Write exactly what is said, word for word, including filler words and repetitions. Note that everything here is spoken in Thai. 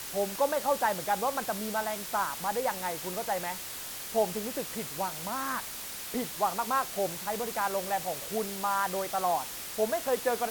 ผมก็ไม่เข้าใจเหมือนกันว่ามันจะมีแมลงสาบมาได้ยังไงคุณเข้าใจไหมผมถึงรู้สึกผิดหวังมากผิดหวังมากๆผมใช้บริการโรงแรมของคุณมาโดยตลอดผมไม่เคยเจอกร